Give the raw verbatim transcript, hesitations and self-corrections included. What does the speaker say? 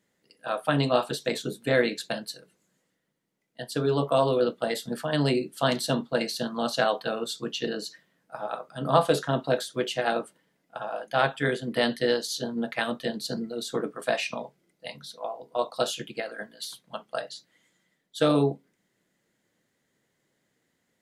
uh, finding office space was very expensive. And so we look all over the place, and we finally find some place in Los Altos, which is uh, an office complex which have uh, doctors and dentists and accountants and those sort of professional things all, all clustered together in this one place. So